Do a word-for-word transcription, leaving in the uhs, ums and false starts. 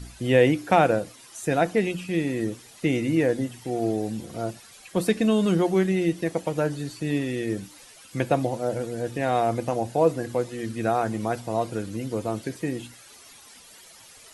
E aí, cara, será que a gente teria ali, tipo. ah, tipo, eu sei que no, no jogo ele tem a capacidade de se. Metamor eh, eh, tem a metamorfose, né? Ele pode virar animais, falar outras línguas, tá? Não sei se